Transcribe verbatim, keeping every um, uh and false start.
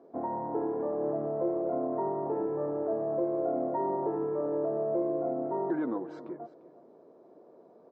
Калиновский.